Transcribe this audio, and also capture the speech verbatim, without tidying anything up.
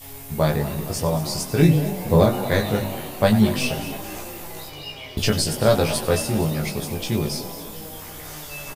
баре. И по словам сестры, была какая-то поникшая. Причем сестра даже спросила у нее, что случилось.